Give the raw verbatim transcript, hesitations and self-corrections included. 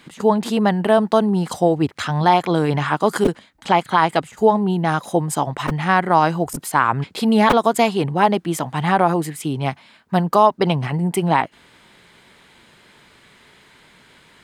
ช่วงที่มันเริ่มต้นมีโควิดครั้งแรกเลยนะคะก็คือคล้ายๆกับช่วงมีนาคมสองพันห้าร้อยหกสิบสามทีเนี้ยเราก็จะเห็นว่าในปีสองพันห้าร้อยหกสิบสี่เนี่ยมันก็เป็นอย่างนั้นจริงๆแหละ